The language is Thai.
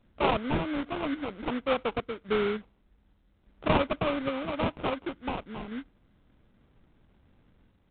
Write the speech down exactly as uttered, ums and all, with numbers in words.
ก่อนหน้านี้ก็ยังเห็นทำตัวปกติดีใครจะไปรู้ว่าเขาคิดแบบนั้น